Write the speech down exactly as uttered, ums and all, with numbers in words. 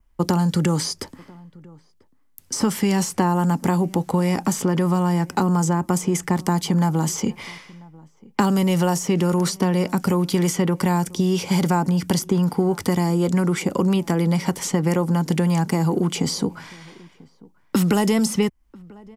talentu dost. Sofia stála na prahu pokoje a sledovala, jak Alma zápasí s kartáčem na vlasy. Alminy vlasy dorůstaly a kroutily se do krátkých, hedvábných prstýnků, které jednoduše odmítaly nechat se vyrovnat do nějakého účesu. V bledém světlu